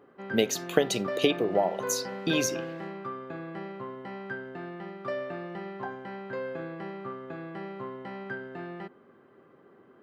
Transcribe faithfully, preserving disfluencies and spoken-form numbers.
makes printing paper wallets easy.